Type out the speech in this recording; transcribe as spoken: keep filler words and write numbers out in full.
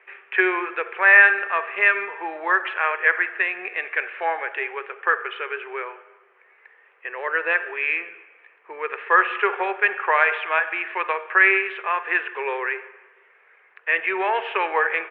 to the plan of Him who works out everything in conformity with the purpose of His will, in order that we, who were the first to hope in Christ, might be for the praise of His glory. And you also were in